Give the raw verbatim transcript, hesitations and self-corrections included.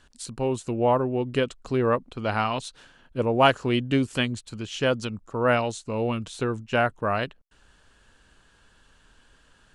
Suppose the water will get clear up to the house. It'll likely do things to the sheds and corrals, though, and serve Jack right.